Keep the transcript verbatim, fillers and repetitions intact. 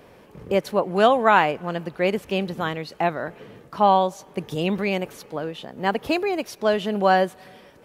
It's what Will Wright, one of the greatest game designers ever, calls the Cambrian explosion. Now, the Cambrian explosion was